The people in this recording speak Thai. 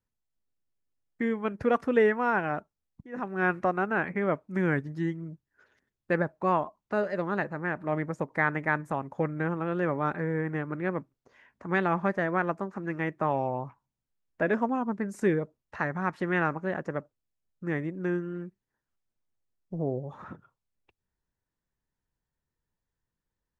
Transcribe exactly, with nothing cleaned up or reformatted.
คือมันทุรักทุเลมากอ่ะที่ทำงานตอนนั้นอ่ะคือแบบเหนื่อยจริงๆแต่แบบก็ก็ไอ้ตรงนั้นแหละทำให้แบบเรามีประสบการณ์ในการสอนคนเนอะแล้วก็เลยแบบว่าเออเนี่ยมันก็แบบทำให้เราเข้าใจว่าเราต้องทำยังไงต่อแต่ด้วยความว่ามันเป็นสื่อแบบถ่ายภาพใช่ไหมล่ะมันก็เลยอาจจะแบบเหนื่อยนิดนึงโอ้โห